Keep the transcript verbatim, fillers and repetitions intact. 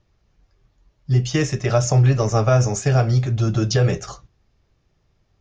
Les pièces étaient rassemblées dans un vase en céramique de de diamètre.